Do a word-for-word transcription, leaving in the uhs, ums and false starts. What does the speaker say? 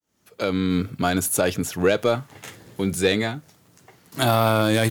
ähm, meines Zeichens Rapper und Sänger. Äh, ja,